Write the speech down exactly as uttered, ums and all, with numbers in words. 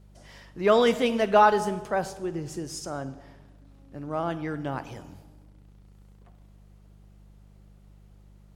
The only thing that God is impressed with is His Son. And Ron, you're not Him.